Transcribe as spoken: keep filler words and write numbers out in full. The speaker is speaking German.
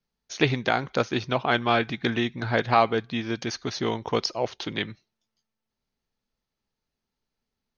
Herzlichen Dank, dass ich noch einmal die Gelegenheit habe, diese Diskussion kurz aufzunehmen.